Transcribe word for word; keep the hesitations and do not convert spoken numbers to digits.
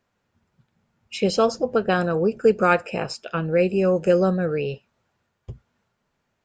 She has also begun a weekly broadcast on Radio Ville Marie.